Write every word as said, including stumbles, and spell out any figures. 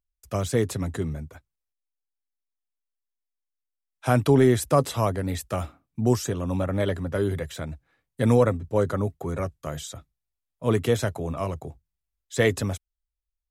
seitsemänkymmentä. Hän tuli Stadshagenista bussilla numero neljäkymmentäyhdeksän ja nuorempi poika nukkui rattaissa. Oli kesäkuun alku, seitsemäs